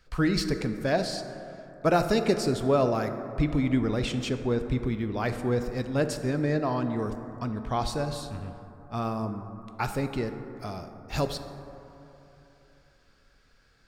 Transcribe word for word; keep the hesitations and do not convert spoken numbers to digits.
priest to confess, but I think it's as well like people you do relationship with, people you do life with. It lets them in on your on your process. Mm-hmm. Um, I think it uh, helps